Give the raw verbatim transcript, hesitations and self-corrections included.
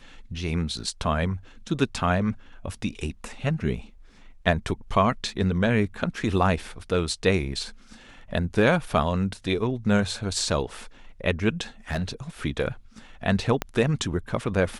James's time to the time of the eighth Henry, and took part in the merry country life of those days, and there found the old nurse herself, Edred and Elfrida, and helped them to recover their